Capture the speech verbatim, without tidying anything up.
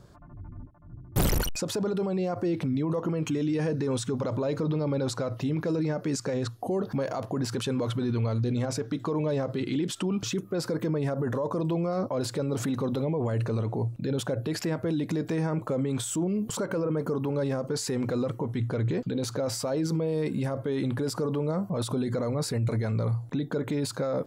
सबसे पहले तो मैंने यहाँ पे एक न्यू डॉक्यूमेंट ले लिया है, देन उसके ऊपर अप्लाई कर दूंगा। मैंने उसका थीम कलर यहाँ पे, इसका है कोड, मैं आपको डिस्क्रिप्शन बॉक्स में दे दूंगा। देन यहाँ से पिक करूंगा, यहाँ पे इलिप्स टूल शिफ्ट प्रेस करके मैं यहाँ पे ड्रॉ कर दूंगा और इसके अंदर फिल कर दूंगा मैं व्हाइट कलर को। देन उसका टेक्स्ट यहाँ पे लिख लेते हैं हम कमिंग सून, उसका कलर मैं कर दूंगा यहाँ पे सेम कलर को पिक करके। देन इसका साइज मैं यहाँ पे इंक्रीज कर दूंगा और इसको लेकर आऊंगा सेंटर के अंदर। क्लिक करके इसका